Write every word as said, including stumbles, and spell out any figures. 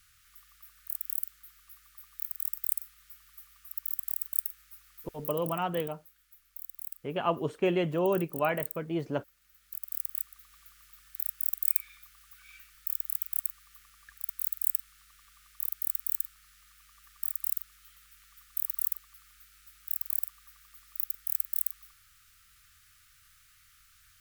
तो ऊपर वो बना देगा। ठीक है, अब उसके लिए जो रिक्वायर्ड एक्सपर्टीज लग